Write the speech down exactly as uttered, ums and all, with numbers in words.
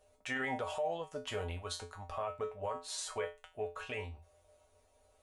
During the whole of the journey was the compartment once swept or clean.